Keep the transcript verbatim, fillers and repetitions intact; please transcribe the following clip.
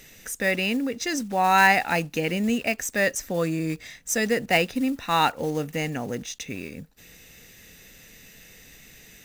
expert in, which is why I get in the experts for you so that they can impart all of their knowledge to you.